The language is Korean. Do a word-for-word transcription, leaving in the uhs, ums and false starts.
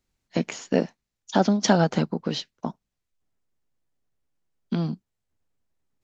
X. 자동차가 돼보고 싶어. 응.